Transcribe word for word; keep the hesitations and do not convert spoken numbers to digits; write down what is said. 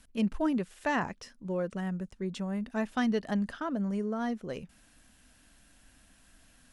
"In point of fact," Lord Lambeth rejoined, "I find it uncommonly lively."